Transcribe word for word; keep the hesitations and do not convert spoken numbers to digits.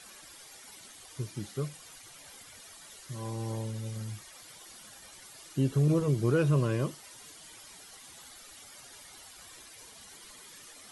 볼 수 있어? 어, 이 동물은 물에 사나요?